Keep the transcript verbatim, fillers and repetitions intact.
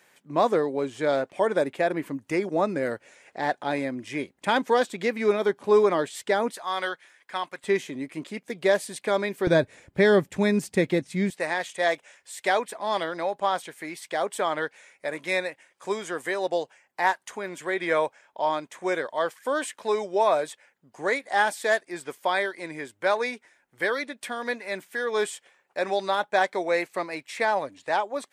mother was uh, part of that academy from day one there at I M G. Time for us to give you another clue in our Scouts Honor competition. You can keep the guesses coming for that pair of Twins tickets. Use the hashtag Scouts Honor, no apostrophe, Scouts Honor. And again, clues are available at Twins Radio on Twitter. Our first clue was, great asset is the fire in his belly, very determined and fearless, and will not back away from a challenge. That was